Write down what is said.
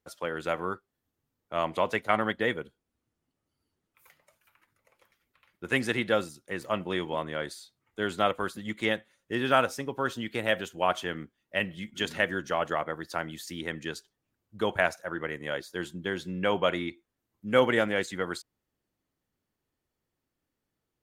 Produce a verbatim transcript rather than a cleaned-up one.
best players ever. Um, so I'll take Connor McDavid. The things that he does is unbelievable on the ice. There's not a person that you can't, there's not a single person you can't have just watch him and you just have your jaw drop every time you see him just go past everybody in the ice. There's, there's nobody, nobody on the ice you've ever seen